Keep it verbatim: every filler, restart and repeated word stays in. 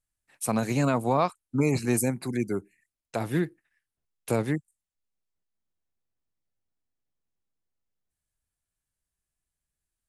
Ça n'a rien à voir, mais je les aime tous les deux. T'as vu? T'as vu?